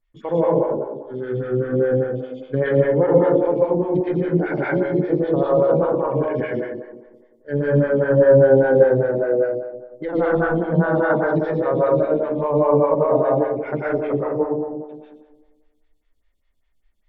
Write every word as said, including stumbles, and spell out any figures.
بصراحة آه، وأنا أفضل كثير من الحديث بصراحة يعني يعني هذا حديث الله الله حتى